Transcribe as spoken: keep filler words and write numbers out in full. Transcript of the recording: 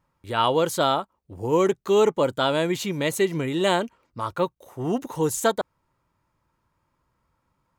ह्या वर्सा व्हड कर परताव्याविशीं मॅसेज मेळिल्ल्यान म्हाका खूब खोस जाता.